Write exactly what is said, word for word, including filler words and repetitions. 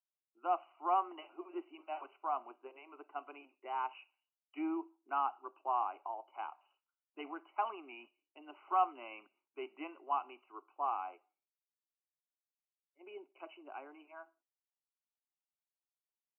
The from, who this email was from, was the name of the company dash do not reply, all caps. They were telling me in the from name they didn't want me to reply. Maybe in catching the irony here?